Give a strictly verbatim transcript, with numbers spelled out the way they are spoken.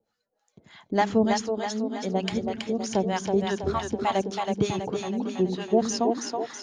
La foresterie et l'agriculture s'avèrent les deux principales activités économiques de ce versant